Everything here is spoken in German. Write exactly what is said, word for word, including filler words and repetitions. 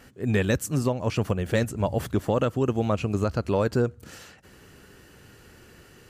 in der letzten Saison auch schon von den Fans immer oft gefordert wurde, wo man schon gesagt hat, Leute,